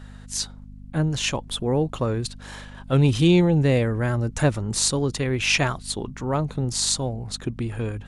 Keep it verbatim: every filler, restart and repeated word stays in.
and the shops were all closed. Only here and there around the taverns solitary shouts or drunken songs could be heard.